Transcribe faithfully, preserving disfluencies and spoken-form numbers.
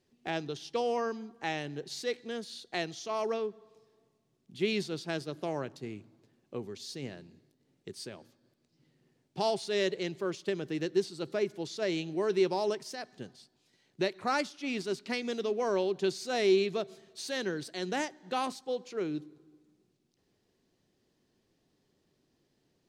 and the storm and sickness and sorrow, Jesus has authority over sin itself. Paul said in First Timothy that this is a faithful saying worthy of all acceptance, that Christ Jesus came into the world to save sinners. And that gospel truth